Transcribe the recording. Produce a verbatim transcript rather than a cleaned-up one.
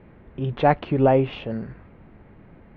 ejaculation